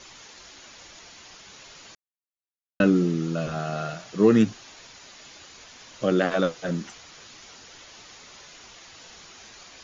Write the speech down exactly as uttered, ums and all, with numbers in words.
ولا روني ولا هالاند؟